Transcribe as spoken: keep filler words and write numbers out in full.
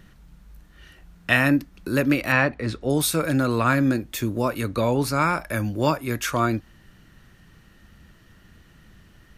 And let me add, is also in alignment to what your goals are and what you're trying